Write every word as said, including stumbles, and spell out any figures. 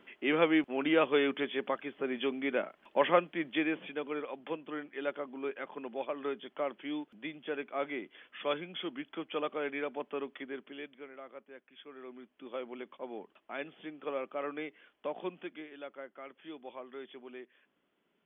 এভাবেই মরিয়া হয়ে উঠেছে পাকিস্তানি জঙ্গিরা। অশান্তির জেরে শ্রীনগরের অভ্যন্তরীণ এলাকাগুলো এখনো বহাল রয়েছে কারফিউ। দিন চারেক আগে সহিংস বিক্ষোভ চলাকালে নিরাপত্তা রক্ষীদের প্লেট গানের আঘাতে এক কিশোরেরও মৃত্যু হয় বলে খবর। আইন শৃঙ্খলার কারণে তখন থেকে এলাকায় কারফিউ বহাল রয়েছে বলে